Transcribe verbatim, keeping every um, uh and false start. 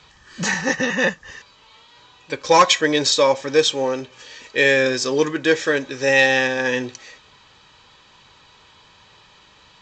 The clock spring install for this one is a little bit different than